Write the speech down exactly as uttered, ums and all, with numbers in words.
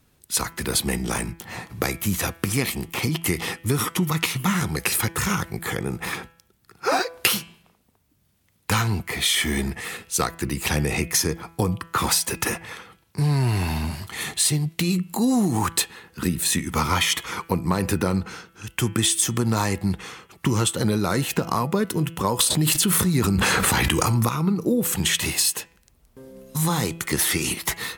sagte das Männlein, »bei dieser Bärenkälte wirst du was Warmes vertragen können.« »Danke schön«, sagte die kleine Hexe und kostete. »Mmh, sind die gut«, rief sie überrascht und meinte dann, »du bist zu beneiden. Du hast eine leichte Arbeit und brauchst nicht zu frieren, weil du am warmen Ofen stehst.« »Weit gefehlt«,